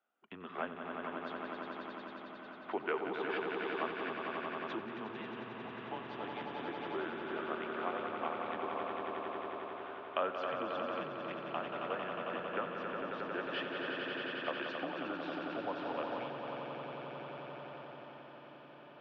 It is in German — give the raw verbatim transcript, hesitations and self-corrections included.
In Rheinland-Pfalz, von der russischen Migranten zu Millionären und Vorzeigeintellektuellen der radikalen Marktliberalen. Als Philosophin in einer Reihe mit den ganz Großen der Geschichte, Aristoteles, Thomas von Aquin,